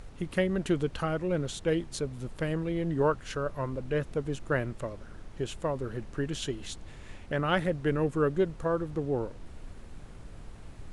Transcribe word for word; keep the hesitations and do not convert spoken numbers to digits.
He came into the title and estates of the family in Yorkshire on the death of his grandfather. His father had predeceased, and I had been over a good part of the world.